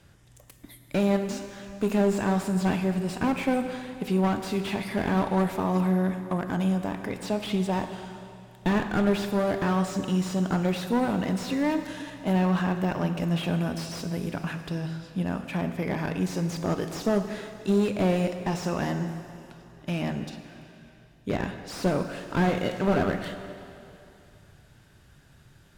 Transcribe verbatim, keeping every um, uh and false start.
And because Allison's not here for this outro, if you want to check her out or follow her or any of that great stuff, she's at at underscore Allison Eason underscore on Instagram, and I will have that link in the show notes so that you don't have to, you know, try and figure out how Eason spelled it. It's spelled E A S O N, and yeah, so I, it, whatever.